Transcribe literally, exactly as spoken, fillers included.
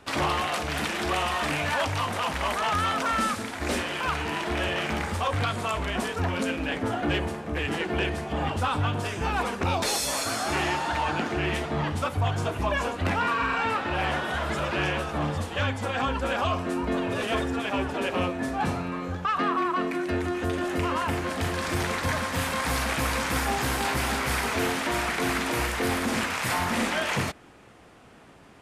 Mommy, mommy, ho, ho, ho, ho, ho, ho. Sibling, how comes our way is with the neck? Lip, baby, lip, the hunting is the road. On the tree, the fox, the fox is back. There, so there, yak, tally ho, tally ho, yak, tally ho, tally ho.